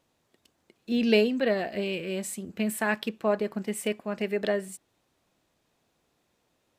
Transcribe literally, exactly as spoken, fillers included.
E lembra, é, é assim, pensar que pode acontecer com a T V Brasil.